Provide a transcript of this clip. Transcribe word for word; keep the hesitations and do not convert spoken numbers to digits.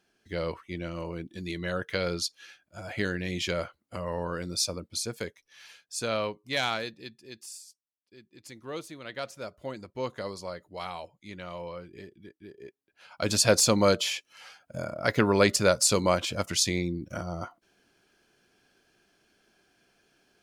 ago, you know, in, in the Americas, uh, here in Asia, or in the Southern Pacific. So yeah, it, it it's it, it's engrossing. When I got to that point in the book, I was like, wow, you know, it, it, it, I just had so much. Uh, I could relate to that so much after seeing. Uh,